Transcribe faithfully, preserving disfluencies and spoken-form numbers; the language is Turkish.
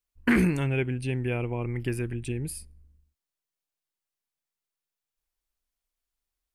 Önerebileceğim bir yer var mı gezebileceğimiz?